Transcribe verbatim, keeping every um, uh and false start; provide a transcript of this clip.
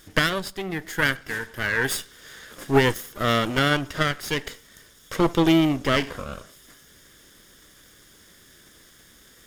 ballasting your tractor tires with uh, non-toxic propylene glycol.